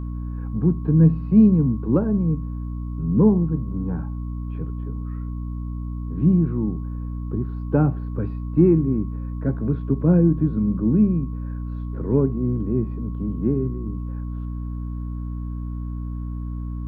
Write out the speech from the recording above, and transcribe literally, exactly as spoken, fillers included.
будто на синем плане нового дня чертеж. Вижу, привстав с постели, как выступают из мглы строгие лесенки елей,